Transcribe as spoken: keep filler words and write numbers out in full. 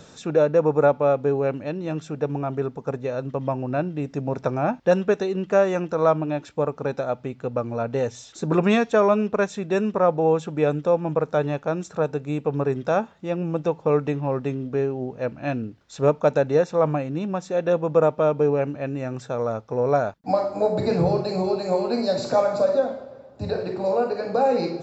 sudah ada beberapa B U M N yang sudah mengambil pekerjaan pembangunan di Timur Tengah dan P T Inka yang telah mengekspor kereta api ke Bangladesh. Sebelumnya, calon Presiden Prabowo Subianto mempertanyakan strategi pemerintah yang membentuk holding-holding B U M N. Sebab kata dia selama ini masih ada beberapa B U M N yang salah kelola. Mau bikin holding, holding, holding yang sekarang saja tidak dikelola dengan baik.